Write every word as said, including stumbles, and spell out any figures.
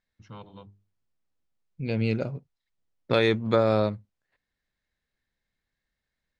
ان شاء الله. جميل أوي. طيب، آه،